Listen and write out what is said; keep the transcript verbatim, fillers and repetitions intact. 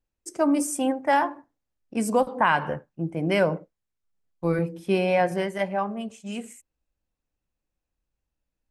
que eu me sinta esgotada, entendeu? Porque às vezes é realmente difícil.